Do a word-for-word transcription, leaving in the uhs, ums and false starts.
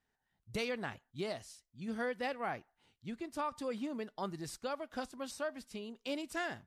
day or night. Yes, you heard that right. You can talk to a human on the Discover customer service team anytime.